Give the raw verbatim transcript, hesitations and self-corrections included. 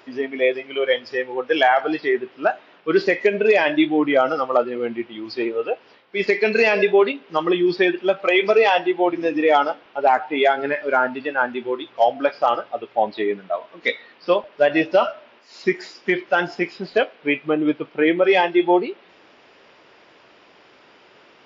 എൻസൈമിൽ ഏതെങ്കിലും ഒരു എൻസൈം കൊണ്ട് ലാബിൽ ചെയ്തിട്ടുള്ള ഒരു സെക്കൻഡറി ആന്റിബോഡിയാണ് നമ്മൾ അതിന് വേണ്ടിയിട്ട് യൂസ് ചെയ്യുന്നത്. ഈ സെക്കൻഡറി ആന്റിബോഡി നമ്മൾ യൂസ് ചെയ്തിട്ടുള്ള പ്രൈമറി ആന്റിബോഡിനെതിരെയാണ് അത് ആക്ട് ചെയ്യുക. അങ്ങനെ ഒരു ആന്റിജൻ ആന്റിബോഡി കോംപ്ലക്സ് ആണ് അത് ഫോം ചെയ്യുന്നുണ്ടാവും. Okay, so that is the six fifth and six step, treatment with primary antibody.